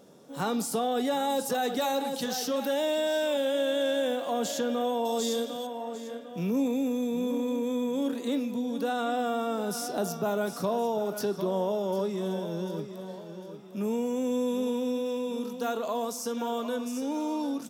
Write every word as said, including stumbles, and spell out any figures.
همسایت اگر که شده آشنای نور، این بوده است از برکات دعای نور. در آسمان نور